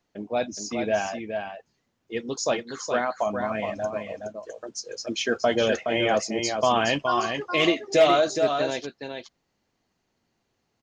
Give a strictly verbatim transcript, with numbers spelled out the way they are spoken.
I'm glad to, I'm see, glad that. to see that. It looks like it looks crap like on crap my end. I don't know what the difference is. I'm sure if I go to Hangouts, it's fine. fine. And it does, and it does but then I, but then I